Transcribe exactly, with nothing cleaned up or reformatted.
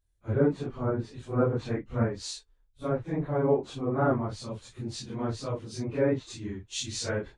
I don't suppose it will ever take place, but I think I ought to allow myself to consider myself as engaged to you, she said.